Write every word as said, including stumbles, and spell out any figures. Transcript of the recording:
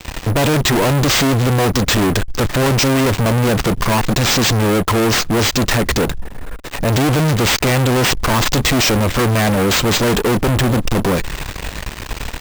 Better to undeceive the multitude. The forgery of many of the prophetess's miracles was detected, and even the scandalous prostitution of her manners was laid open to the public.